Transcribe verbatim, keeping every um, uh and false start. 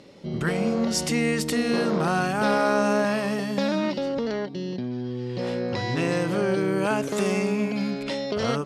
brings tears to my eyes whenever I think